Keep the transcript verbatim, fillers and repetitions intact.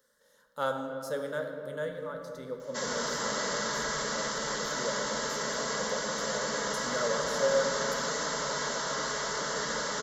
Um, so we know we know you like to do your combination. No,